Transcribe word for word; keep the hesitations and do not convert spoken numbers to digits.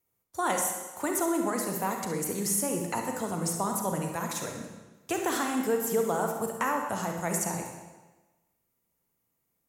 Plus, Quince only works with factories that use safe, ethical, and responsible manufacturing. Get the high-end goods you'll love without the high price tag.